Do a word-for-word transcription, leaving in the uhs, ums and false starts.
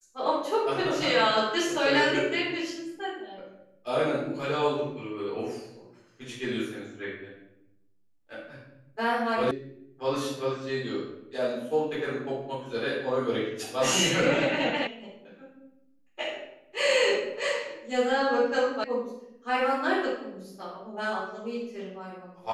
O çok kötü ya. Bir de Evet. söylendiklerini düşünsene. Aynen ukala oldukları böyle. Of, gıcık ediyor seni sürekli. Ben Vali, hangi... vali, vali şey diyor. Yani sol tekerim kopmak üzere ona göre git falan diyor. Ya da bakalım bak konuş. Hayvanlar da konuşsa ama ben aklımı yitiririm hayvanlar.